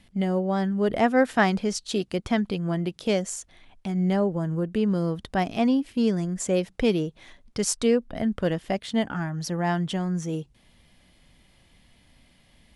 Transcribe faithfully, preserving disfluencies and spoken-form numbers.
No one would ever find his cheek a tempting one to kiss, and no one would be moved by any feeling save pity to stoop and put affectionate arms around Jonesy.